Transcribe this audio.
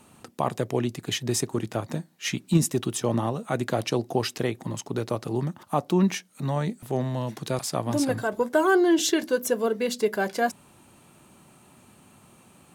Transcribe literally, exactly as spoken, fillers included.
partea politică și de securitate și instituțională, adică acel coș trei cunoscut de toată lumea, atunci noi vom putea să avansăm. Domnule Karpov, dar an în șir tot se vorbește că această